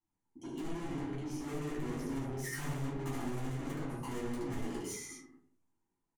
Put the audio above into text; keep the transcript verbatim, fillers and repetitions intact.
The area represented was now discovered by a network of gold nuggets.